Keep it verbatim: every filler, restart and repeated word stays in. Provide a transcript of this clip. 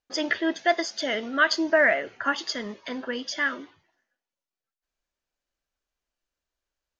include Featherstone, Martinborough, Carterton and Greytown.